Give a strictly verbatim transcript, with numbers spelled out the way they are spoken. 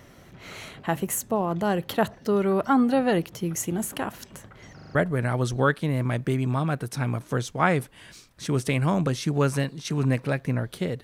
Här fick spadar, krattor och andra verktyg sina skaft. Breadwinner, I was working and my baby mom at the time, my first wife, she was staying home, but she wasn't, she was neglecting our kid.